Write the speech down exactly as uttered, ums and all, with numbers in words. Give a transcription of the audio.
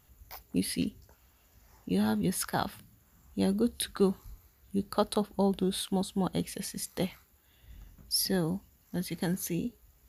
You see, you have your scarf. You're good to go. You cut off all those small, small excesses there. So, as you can see,